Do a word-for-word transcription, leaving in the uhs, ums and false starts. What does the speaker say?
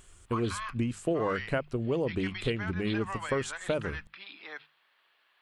It was before Captain Willoughby came to me with the first feather.